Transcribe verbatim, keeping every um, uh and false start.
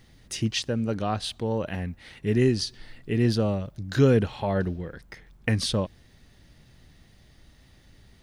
teach them the gospel, and it is it is a good hard work. And so